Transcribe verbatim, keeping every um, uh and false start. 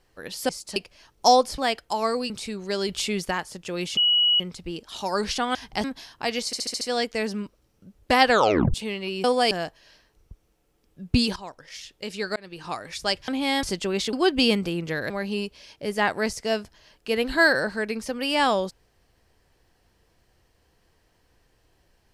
So like, also, like, are we to really choose that situation to be harsh on? And I just feel like there's better opportunities to, like, uh, be harsh if you're going to be harsh. Like, on him, situation would be in danger where he is at risk of getting hurt or hurting somebody else.